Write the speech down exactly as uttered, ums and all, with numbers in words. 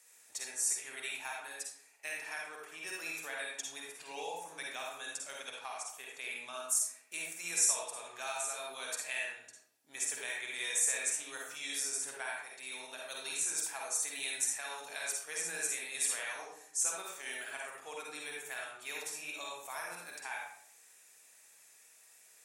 Tin's security cabinet, and have repeatedly threatened to withdraw from the government over the past fifteen months if the assault on Gaza were to end. Mister Ben-Gvir says he refuses to back a deal that releases Palestinians held as prisoners in Israel, some of whom have reportedly been found guilty of violent attack